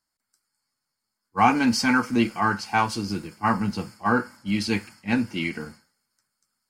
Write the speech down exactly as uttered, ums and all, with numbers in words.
Rodman Center for the Arts houses the departments of art, music, and theater.